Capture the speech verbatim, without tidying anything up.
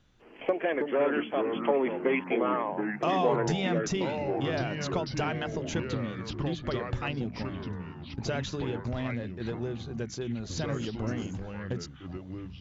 Some kind of drug or something's totally facing out. Oh, D M T. Yeah, it's called dimethyltryptamine. It's produced by your pineal gland. It's actually a gland that, that lives, that's in the center of your brain. It's